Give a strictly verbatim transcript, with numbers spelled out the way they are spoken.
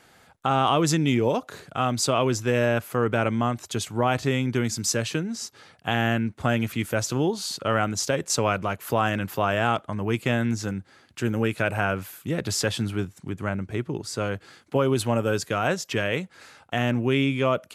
Uh, I was in New York, um, so I was there for about a month just writing, doing some sessions and playing a few festivals around the States. So I'd like fly in and fly out on the weekends, and during the week I'd have, yeah, just sessions with with random people. So Boy was one of those guys, Jay, and we got